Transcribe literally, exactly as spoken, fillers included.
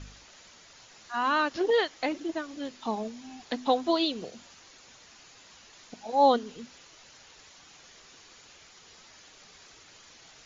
啊，就是哎，是这样是同哎同父异母哦，你